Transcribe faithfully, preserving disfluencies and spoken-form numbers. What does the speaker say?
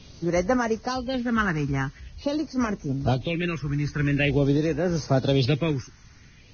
Lloret de Mar i Caldes de Malavella. Fèlix Martín. Actualment el subministrament d'aigua a Vidreres es fa a través de pous